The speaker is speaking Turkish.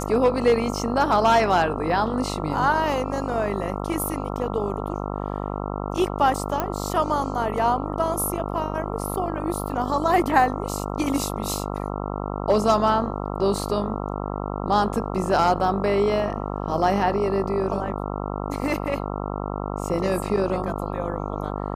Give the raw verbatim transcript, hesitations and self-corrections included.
Eski hobileri içinde halay vardı. Yanlış mıyım? Aynen öyle. Kesinlikle doğrudur. İlk başta şamanlar yağmur dansı yaparmış. Sonra üstüne halay gelmiş, gelişmiş. O zaman dostum, mantık bizi Adem Bey'e, halay her yere diyorum. Halay... Seni öpüyorum. Katılıyorum buna.